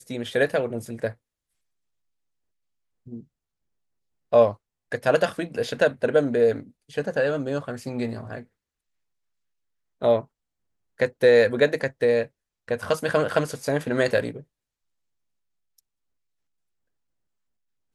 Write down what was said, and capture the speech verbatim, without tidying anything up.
ستيم اشتريتها ونزلتها. اه، كانت على تخفيض، اشتريتها تقريبا ب اشتريتها تقريبا ب مية وخمسين جنيه او حاجه. اه، كانت بجد كانت كانت خصم خمسة وتسعين في المية تقريبا.